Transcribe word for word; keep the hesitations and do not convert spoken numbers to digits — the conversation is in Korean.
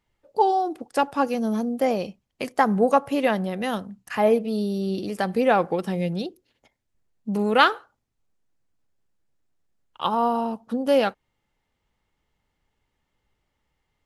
조금 복잡하기는 한데, 일단 뭐가 필요하냐면, 갈비 일단 필요하고, 당연히. 무랑, 아, 근데 약,